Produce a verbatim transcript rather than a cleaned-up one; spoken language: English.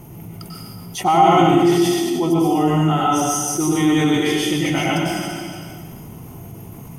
Charles was born as Sylvia Village in Trent.